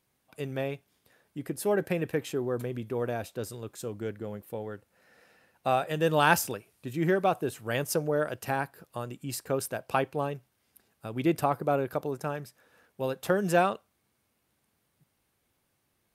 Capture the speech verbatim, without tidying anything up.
in May, you could sort of paint a picture where maybe DoorDash doesn't look so good going forward. Uh, and then lastly, did you hear about this ransomware attack on the East Coast, that pipeline? Uh, we did talk about it a couple of times. Well, it turns out